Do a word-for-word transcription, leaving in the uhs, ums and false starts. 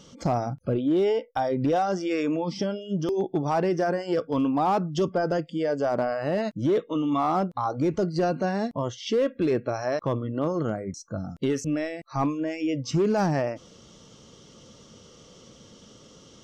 था, पर ये आइडियाज, ये इमोशन जो उभारे जा रहे हैं, ये उन्माद जो पैदा किया जा रहा है, ये उन्माद आगे तक जाता है और शेप लेता है कम्युनल राइट्स का। इसमें हमने ये झेला है